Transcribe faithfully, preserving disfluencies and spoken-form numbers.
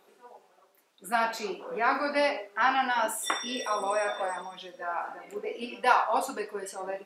Znači, jagode, ananas i aloja koja može da, da bude, i da, osobe koje su alergične